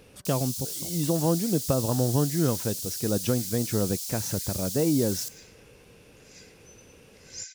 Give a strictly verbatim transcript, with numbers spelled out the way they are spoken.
quarante pour cent. Ils ont vendu, mais pas vraiment vendu en fait, parce que la joint venture avec Casa Tarradellas